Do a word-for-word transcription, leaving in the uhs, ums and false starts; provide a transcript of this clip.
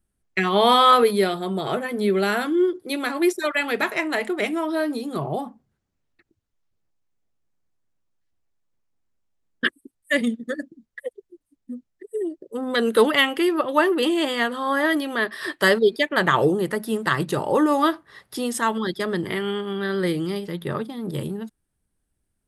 Có, bây giờ họ mở ra nhiều lắm. Nhưng mà không biết sao ra ngoài Bắc ăn lại có vẻ ngon hơn nhỉ, ngộ. Mình cũng ăn cái quán vỉa hè thôi á, nhưng mà tại vì chắc là đậu người ta chiên tại chỗ luôn á, chiên xong rồi cho mình ăn liền ngay tại chỗ, cho nên vậy nó